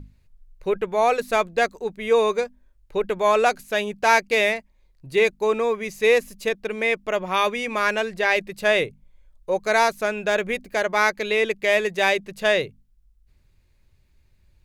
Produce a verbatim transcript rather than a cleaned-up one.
Football शब्दक उपयोग फुटबॉलक संहिताकेँ, जे कोनो विशेष क्षेत्रमे प्रभावी मानल जाइत छै, ओकरा सन्दर्भित करबाक लेल कयल जाइत छै।